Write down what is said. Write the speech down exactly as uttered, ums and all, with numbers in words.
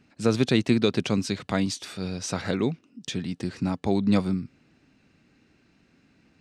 zazwyczaj tych dotyczących państw Sahelu, czyli tych na południowym